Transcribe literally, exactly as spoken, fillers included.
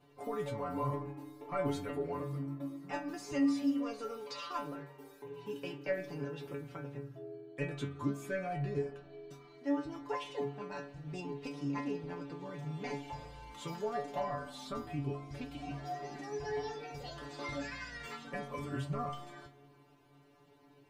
According to my mom, I was never one of them. Ever since he was a little toddler, he ate everything that was put in front of him. And it's a good thing I did. There was no question about being picky. I didn't even know what the word meant. So why are some people picky and others not?